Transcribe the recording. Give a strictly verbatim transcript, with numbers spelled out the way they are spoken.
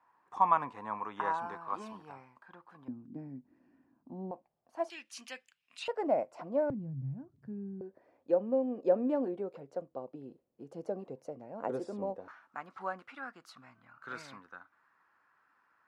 포함하는 개념으로 이해하시면 아, 될 것 같습니다. 예, 예. 그렇군요. 네. 어, 사실 진짜 최근에 작년이었나요? 그 연명 연명의료결정법이 제정이 됐잖아요. 아직은 그렇습니다. 뭐 많이 보완이 필요하겠지만요. 그렇습니다. 네.